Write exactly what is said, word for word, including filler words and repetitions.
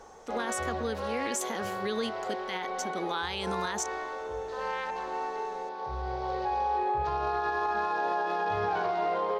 The last couple of years have really put that to the lie. In the last